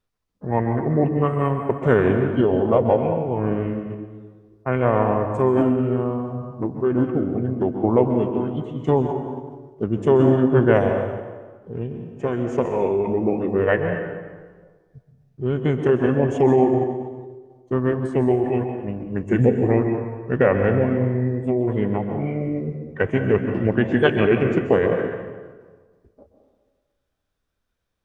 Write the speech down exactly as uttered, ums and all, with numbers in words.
Còn những cái môn ờ, tập thể như kiểu đá bóng rồi hay là chơi ờ, đối với đối thủ như kiểu cầu lông thì tôi ít khi chơi, bởi vì chơi hơi gà. Đấy, chơi sợ đồng đội bị đuổi đánh ấy. Đấy, thì chơi cái môn solo thôi. Chơi cái môn solo thôi mình mình thấy bộ thôi. Với cả mấy môn du thì nó cũng cải thiện được một cái khía cạnh nào đấy trong sức khỏe.